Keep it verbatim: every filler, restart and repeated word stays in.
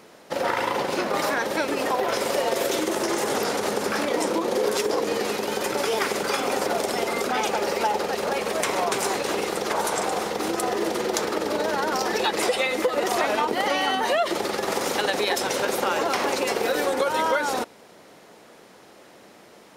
Olivia, that's the first time.